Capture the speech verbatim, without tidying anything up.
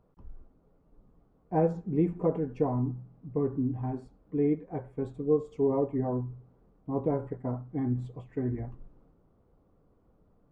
As Leafcutter John Burton has played at festivals throughout Europe, North Africa and Australia.